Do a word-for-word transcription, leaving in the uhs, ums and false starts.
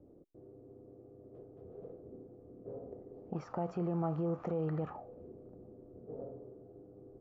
Искатели могил трейлер.